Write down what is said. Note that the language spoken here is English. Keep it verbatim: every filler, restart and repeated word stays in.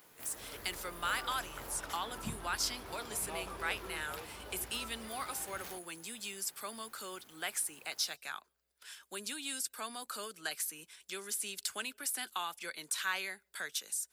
And for my audience, all of you watching or listening right now, it's even more affordable when you use promo code Lexi at checkout. When you use promo code Lexi, you'll receive twenty percent off your entire purchase.